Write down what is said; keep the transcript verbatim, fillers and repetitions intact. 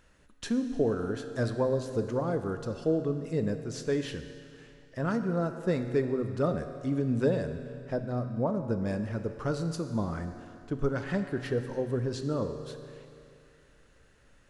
two porters as well as the driver to hold him in at the station, and I do not think they would have done it even then had not one of the men had the presence of mind to put a handkerchief over his nose.